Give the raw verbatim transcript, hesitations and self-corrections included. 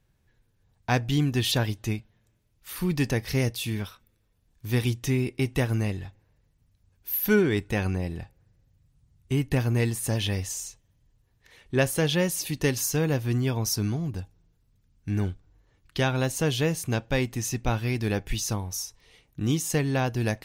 Abîme de charité, fou de ta créature, vérité éternelle, feu éternel, éternelle sagesse. La sagesse fut-elle seule à venir en ce monde? Non, car la sagesse n'a pas été séparée de la puissance, ni celle-là de la